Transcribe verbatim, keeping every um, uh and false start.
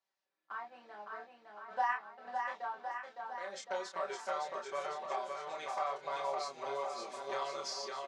Spanish Coast Guard is found about twenty-five miles north of Llanes.